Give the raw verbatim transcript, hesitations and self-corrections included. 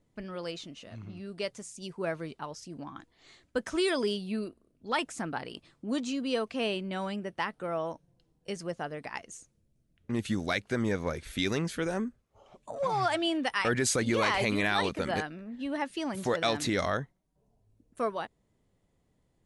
relationship. Mm-hmm. You get to see whoever else you want. But clearly you like somebody. Would you be okay knowing that that girl is with other guys? I mean, if you like them, you have like feelings for them? Well, I mean... The, or just like you yeah, like hanging you out like with them. them. You have feelings for, for them. For L T R? For what?